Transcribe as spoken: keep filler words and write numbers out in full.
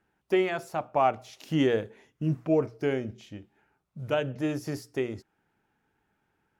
Tem essa parte que é importante da desistência.